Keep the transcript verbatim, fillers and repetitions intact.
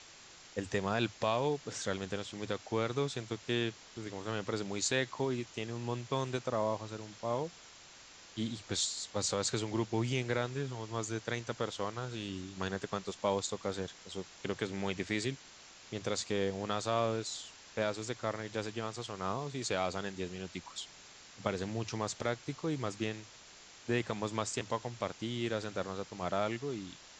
El tema del pavo, pues realmente no estoy muy de acuerdo. Siento que, pues, digamos, a mí me parece muy seco y tiene un montón de trabajo hacer un pavo. Y, y, pues, pues, sabes que es un grupo bien grande, somos más de treinta personas y imagínate cuántos pavos toca hacer. Eso creo que es muy difícil. Mientras que un asado es pedazos de carne ya se llevan sazonados y se asan en diez minuticos. Me parece mucho más práctico y más bien dedicamos más tiempo a compartir, a sentarnos a tomar algo y